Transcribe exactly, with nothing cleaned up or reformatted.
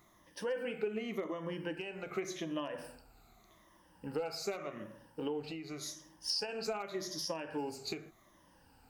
To every believer, when we begin the Christian life, in verse seven, the Lord Jesus sends out his disciples to